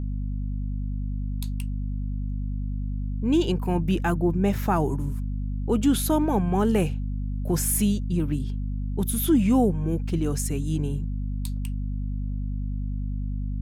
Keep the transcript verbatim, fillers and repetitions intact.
Ní nǹkan bíi aago mẹ́fà òru, ojú sánmọ̀ mọ́lẹ̀, kò sí ìrì, òtútù yóò mú kílẹ̀ ọ̀sẹ̀ yìí ni.